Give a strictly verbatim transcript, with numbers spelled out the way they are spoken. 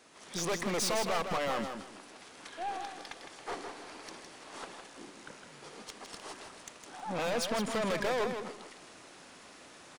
He's licking the salt off my arm. Well, that's one friendly goat.